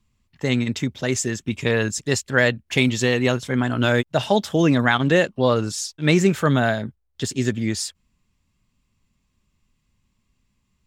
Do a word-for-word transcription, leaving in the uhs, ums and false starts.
thing in two places because this thread changes it, the other thread might not know. The whole tooling around it was amazing from a just ease of use.